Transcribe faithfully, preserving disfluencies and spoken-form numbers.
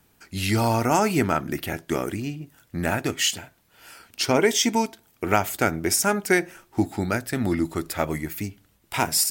یارای مملکت داری نداشتن. چاره چی بود؟ رفتن به سمت حکومت ملوک الطوایفی. پس